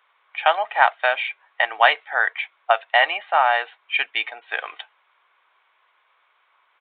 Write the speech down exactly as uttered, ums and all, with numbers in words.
Channel catfish and white perch of any size should be consumed.